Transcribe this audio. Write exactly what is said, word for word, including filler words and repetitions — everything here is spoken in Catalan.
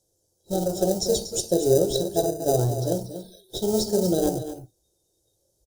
Les referències posteriors a càrrec de l'àngel són les que donaran